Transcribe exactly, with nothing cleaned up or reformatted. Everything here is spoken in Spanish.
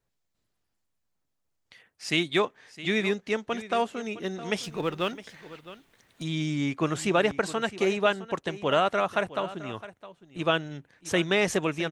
Sí, yo, yo viví un tiempo en Estados Unidos, en México, perdón, y conocí varias personas que iban por temporada a trabajar a Estados Unidos. Iban seis meses, volvían